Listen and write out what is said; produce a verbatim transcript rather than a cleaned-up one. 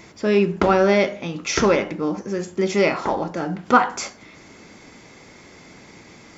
So you boil it and you throw it at people. So it's literally like hot water. But